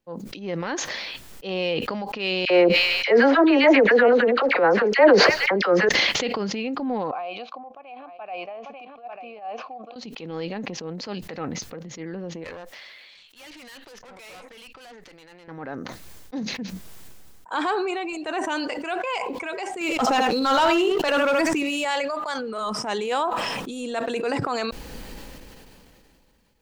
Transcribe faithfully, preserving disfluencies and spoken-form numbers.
y demás, eh, como que esas familias siempre son los únicos que van solteros, entonces se consiguen como a ellos como pareja para ir a ese tipo de actividades juntos y que no digan que son solterones, por decirlo así, ¿verdad? Y al final, pues, como toda película, se terminan enamorando. Ajá, mira qué interesante. Creo que, creo que sí, o sea, no la vi, pero creo que sí vi algo cuando salió y la película es con Emma